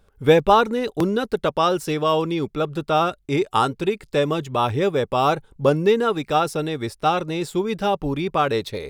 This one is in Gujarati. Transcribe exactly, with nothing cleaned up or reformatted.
વેપારને ઉન્નત ટપાલ સેવાઓની ઉપલબ્ધતા એ આંતરિક તેમજ બાહ્ય વેપાર બંનેના વિકાસ અને વિસ્તારને સુવિધા પૂરી પાડે છે.